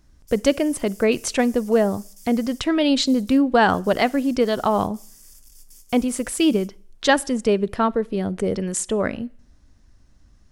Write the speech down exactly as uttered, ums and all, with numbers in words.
But Dickens had great strength of will and a determination to do well whatever he did at all. And he succeeded, just as David Copperfield did in the story.